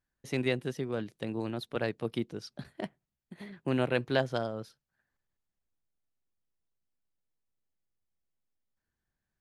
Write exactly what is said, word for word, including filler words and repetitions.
Sin dientes igual, tengo unos por ahí poquitos, unos reemplazados.